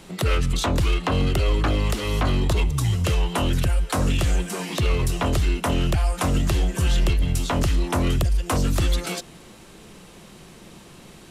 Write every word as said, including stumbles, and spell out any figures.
Cash for some red light, out, out, out, out. Club coming down like you and that was out in the midnight. I've been going crazy, nothing doesn't feel right.